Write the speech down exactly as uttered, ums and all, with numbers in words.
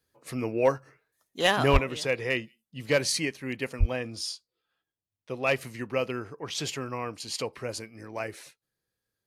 from the war. Yeah. No one ever yeah. said, hey, you've got to see it through a different lens. The life of your brother or sister in arms is still present in your life.